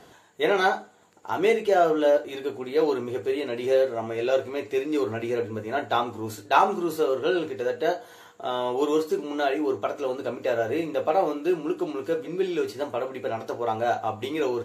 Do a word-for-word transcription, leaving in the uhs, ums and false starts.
என்னன்னா அமெரிக்காவில் இருக்கக்கூடிய ஒரு மிகப்பெரிய நடிகர், நம்ம எல்லாருக்குமே தெரிஞ்ச ஒரு நடிகர் அப்படின்னு பார்த்தீங்கன்னா டாம் க்ரூஸ். டாம் க்ரூஸ் அவர்கள் கிட்டத்தட்ட ஒரு வருஷத்துக்கு முன்னாடி ஒரு படத்துல வந்து கமிட் ஆறாரு. இந்த படம் வந்து முழுக்க முழுக்க விண்வெளியில வச்சுதான் படப்பிடிப்பை நடத்த போறாங்க அப்படிங்கிற ஒரு